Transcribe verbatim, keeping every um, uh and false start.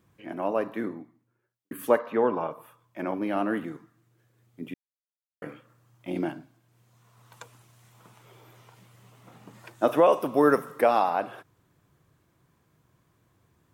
and all I do reflect your love and only honor you. In Jesus' name, amen. Now, throughout the Word of God,